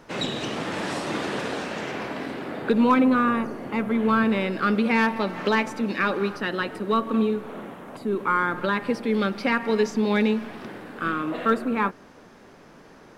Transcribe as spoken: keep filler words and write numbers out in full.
Good morning, everyone, and on behalf of Black Student Outreach, I'd like to welcome you to our Black History Month chapel this morning. Um, first, we have